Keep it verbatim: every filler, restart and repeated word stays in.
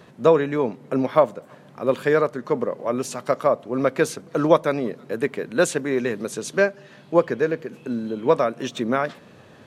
دوري اليوم المحافظة على الخيارات الكبرى وعلى الاستحقاقات والمكاسب الوطنية، هذاك لا سبيل إليه المساس به، وكذلك الوضع الاجتماعي